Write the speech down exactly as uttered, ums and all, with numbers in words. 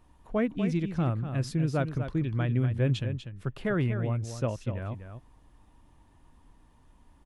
Quite easy to come as soon as I've completed my new invention for carrying oneself, you know.